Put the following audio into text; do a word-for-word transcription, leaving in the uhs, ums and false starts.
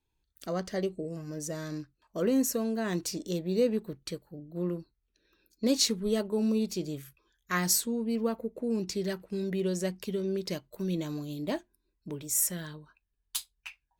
awatali kuwummuzaamu olw'ensonga nti ebire bikutte ku ggulu ne kibuyaga omuyitirivu asuubirwa kukuntira ku mbiro za kilomita kkumi na mwenda buli ssaawa.